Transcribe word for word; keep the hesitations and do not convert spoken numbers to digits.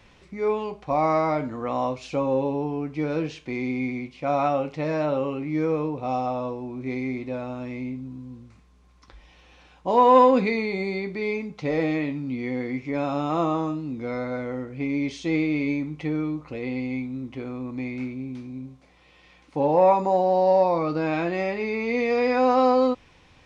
You'll partner of soldier's speech, I'll tell you how he died. Oh, he been ten years younger, he seemed to cling to me for more than any other.